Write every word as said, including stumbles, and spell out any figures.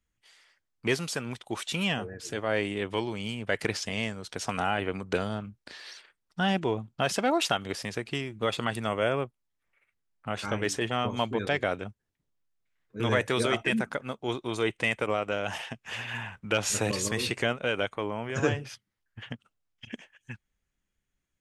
Mesmo sendo muito É curtinha, você verdade. vai evoluindo, vai crescendo, os personagens vai mudando. Ah, é boa. Acho que você vai gostar, amigo. Assim, você que gosta mais de novela, acho que talvez Ai, seja uma, uma gosto boa mesmo. pegada. Pois Não vai ter é, os eu até oitenta ca- no- os os oitenta lá da, das da séries Colômbia. mexicanas, é, da Colômbia, mas